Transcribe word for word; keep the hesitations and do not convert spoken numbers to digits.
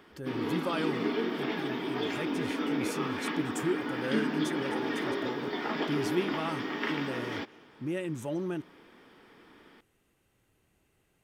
Vi var jo en, en, en rigtig, kan man sige, speditør, der lavede internationale transporter. D S V var en, uh, mere en vognmand,